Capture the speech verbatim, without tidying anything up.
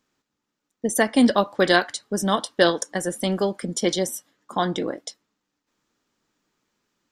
The second aqueduct was not built as a single contiguous conduit.